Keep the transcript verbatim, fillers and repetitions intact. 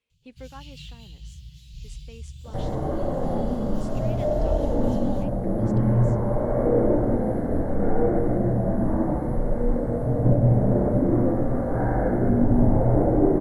He forgot his shyness. His face flushed. He looked straight at the doctor with a great earnest eyes.